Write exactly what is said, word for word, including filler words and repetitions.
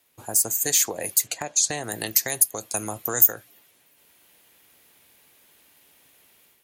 It also has a fishway to catch salmon and transport them upriver.